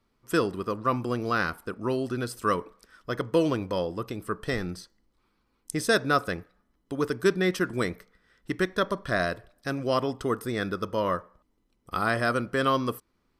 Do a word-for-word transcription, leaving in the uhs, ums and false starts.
filled with a rumbling laugh that rolled in his throat, like a bowling ball looking for pins. He said nothing, but with a good-natured wink, he picked up a pad and waddled towards the end of the bar. "I haven't been on the